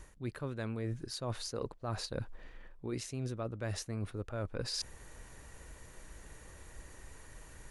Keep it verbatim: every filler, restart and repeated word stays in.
We cover them with soft silk plaster, which seems about the best thing for the purpose.